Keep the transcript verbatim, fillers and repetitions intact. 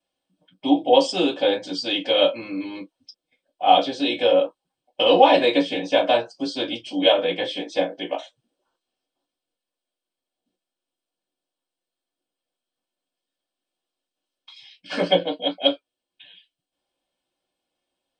读博士可能只是一个嗯啊、呃，就是一个额外的一个选项，但不是你主要的一个选项，对吧？